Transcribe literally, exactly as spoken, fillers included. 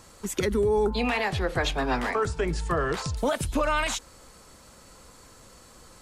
Schedule. You might have to refresh my memory. First things first. Let's put on a sh